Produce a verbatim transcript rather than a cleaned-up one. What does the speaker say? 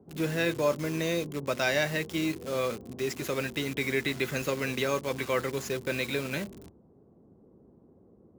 जो है गवर्नमेंट ने जो बताया है कि देश की sovereignty, integrity, defence of India और पब्लिक ऑर्डर को सेव करने के लिए उन्होंने